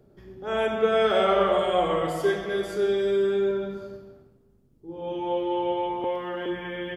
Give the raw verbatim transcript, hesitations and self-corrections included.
and bear our sicknesses. Glory